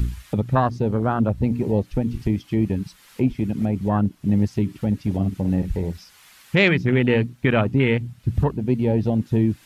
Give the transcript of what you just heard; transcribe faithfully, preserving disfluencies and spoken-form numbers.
of a class of around, I think it was, twenty-two students. Each student made one and then received twenty-one from their peers. Here is a really good idea to put the videos onto